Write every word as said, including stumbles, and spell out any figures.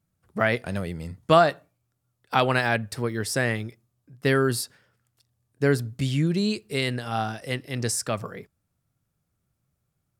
right? I know what you mean. But I want to add to what you're saying. There's there's beauty in uh in, in discovery.